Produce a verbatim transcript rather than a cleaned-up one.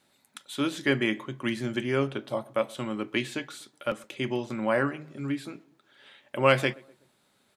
So this is going to be a quick Reason video to talk about some of the basics of cables and wiring in Reason. And when I say